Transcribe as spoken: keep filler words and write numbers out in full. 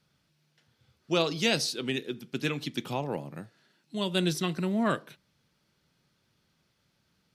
Well, yes, I mean, but they don't keep the collar on her. Well, then it's not going to work.